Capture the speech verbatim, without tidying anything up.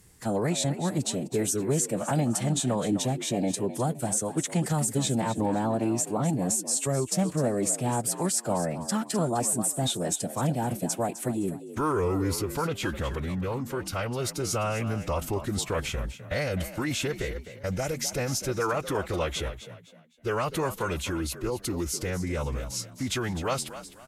coloration, or itching. There's the risk of unintentional injection into a blood vessel, which can cause vision abnormalities, blindness, stroke, temporary scabs, or scarring. Talk to a licensed specialist to find out if it's right for you. Burrow is a furniture company known for timeless design and thoughtful construction, and free shipping, and that extends to their outdoor collection. Their outdoor furniture is built to withstand the elements, featuring rust